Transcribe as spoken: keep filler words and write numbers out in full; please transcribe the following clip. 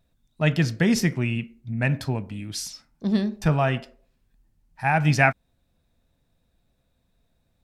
like it's basically mental abuse mm-hmm. to like have these